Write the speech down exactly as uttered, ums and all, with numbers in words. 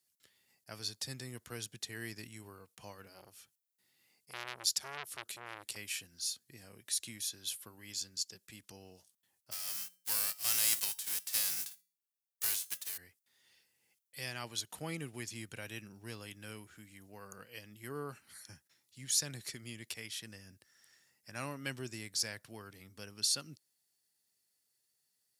I was attending a presbytery that you were a part of. And it was time for communications, you know, excuses for reasons that people um, were unable to attend presbytery. And I was acquainted with you, but I didn't really know who you were. And you're, you sent a communication in, and I don't remember the exact wording, but it was something